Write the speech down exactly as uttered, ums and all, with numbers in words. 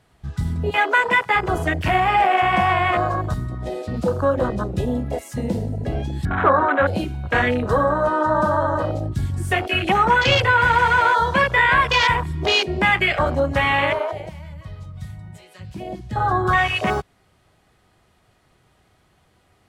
山形の酒心も満たすこの一杯を酒酔いの綿毛みんなで踊れ地酒とワイン